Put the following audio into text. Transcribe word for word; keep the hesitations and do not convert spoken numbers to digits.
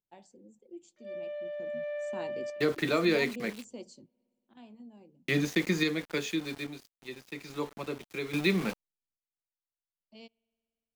derseniz de üç dilim ekmek alın sadece. Ya pilav ya ekmek. Birini seçin. Aynen öyle. yedi sekiz yemek kaşığı dediğimiz yedi sekiz lokmada bitirebildin mi? Ee,